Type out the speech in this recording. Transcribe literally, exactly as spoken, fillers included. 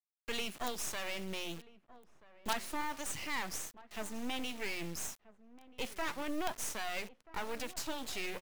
believe also in me. My Father's house has many rooms. If that were not so, I would have told you